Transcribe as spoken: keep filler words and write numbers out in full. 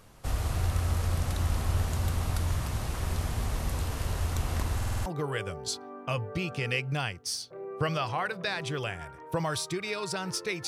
Algorithms of Beacon Ignites. From the heart of Badgerland, from our studios on State